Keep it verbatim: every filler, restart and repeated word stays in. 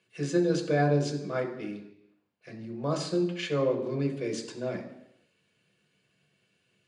isn't as bad as it might be, and you mustn't show a gloomy face tonight.